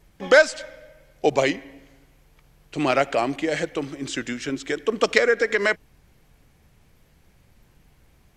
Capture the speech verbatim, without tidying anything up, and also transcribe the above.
Best. ओ भाई तुम्हारा काम किया है, तुम इंस्टीट्यूशंस के, तुम तो कह रहे थे कि मैं